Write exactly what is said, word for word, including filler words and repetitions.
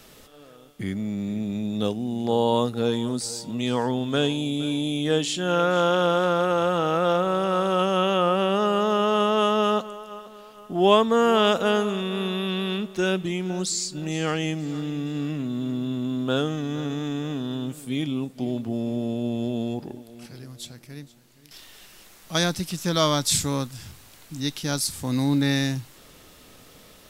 إن الله يسمع من يشاء وما أنت بمسمع من في القبور. خیلی متشکریم. آیاتی که تلاوت شد یکی از فنون